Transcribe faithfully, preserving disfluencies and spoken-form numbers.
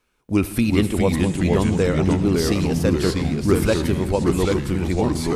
will feed into what's going to be done there, and we will see a centre reflective of what the local community wants.